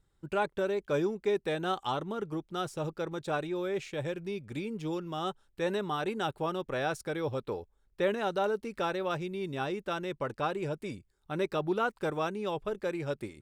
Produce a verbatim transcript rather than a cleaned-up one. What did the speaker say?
કોન્ટ્રાક્ટરે કહ્યું કે તેના આર્મર ગ્રૂપના સહકર્મચારીઓએ શહેરની ગ્રીન ઝોનમાં તેને મારી નાખવાનો પ્રયાસ કર્યો હતો, તેણે અદાલતી કાર્યવાહીની ન્યાયીતાને પડકારી હતી અને કબૂલાત કરવાની ઓફર કરી હતી.